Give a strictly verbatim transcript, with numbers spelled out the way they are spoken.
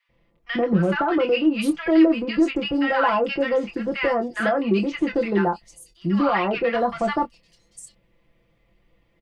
ನನ್ನ ಹೊಸ ಮನೆಗೆ ಇಷ್ಟೊಳ್ಳೆ ವಿದ್ಯುತ್ ಫಿಟ್ಟಿಂಗ್ಗಳ ಆಯ್ಕೆಗಳು ಸಿಗುತ್ತೆ ಅಂತ ನಾನು ನಿರೀಕ್ಷಿಸಿರಲಿಲ್ಲ. ಇದು ಆಯ್ಕೆಗಳ ಹೊಸ